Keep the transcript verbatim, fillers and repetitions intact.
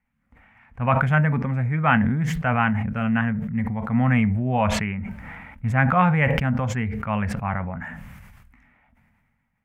Tai vaikka sä näet jonkun tämmöisen hyvän ystävän, jota on nähnyt niin kuin vaikka moniin vuosiin, niin sehän kahvihetki on tosi kallisarvoinen.